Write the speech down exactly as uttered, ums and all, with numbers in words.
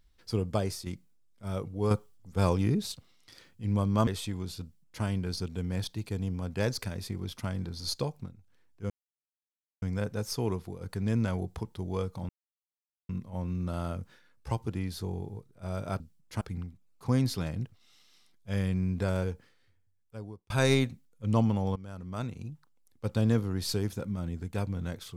sort of basic uh, work values. In my mum's case, she was a, trained as a domestic, and in my dad's case, he was trained as a stockman, doing that that sort of work. And then they were put to work on on uh, properties or uh, up in Queensland, and uh, they were paid a nominal amount of money, but they never received that money. The government actually